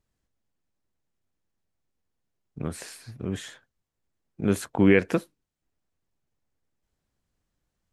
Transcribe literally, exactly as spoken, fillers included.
Los, ush, los cubiertos.